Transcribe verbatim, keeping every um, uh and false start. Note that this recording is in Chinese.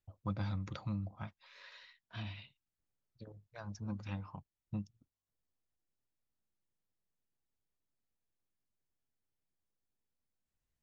活得很不痛快。唉，就这样真的不太好。嗯。